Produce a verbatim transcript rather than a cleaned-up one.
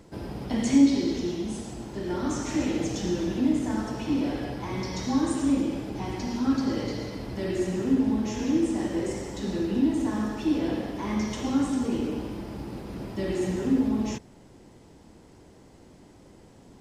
Attention please, the last trains to Marina South Pier and Tuas Link have departed. There is no more train service to Marina South Pier and Tuas Link. There is no more